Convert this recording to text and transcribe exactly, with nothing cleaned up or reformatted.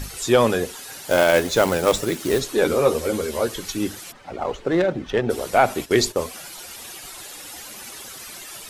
Eh, diciamo le nostre richieste, allora dovremmo rivolgerci all'Austria dicendo: guardate, questo